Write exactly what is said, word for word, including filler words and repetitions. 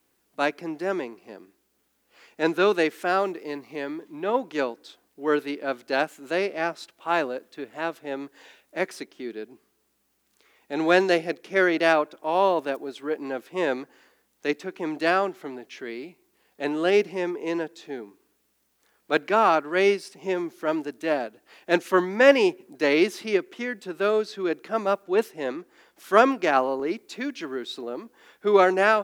by condemning him. And though they found in him no guilt worthy of death, they asked Pilate to have him executed. And when they had carried out all that was written of him, they took him down from the tree and laid him in a tomb. But God raised him from the dead, and for many days he appeared to those who had come up with him from Galilee to Jerusalem, who are now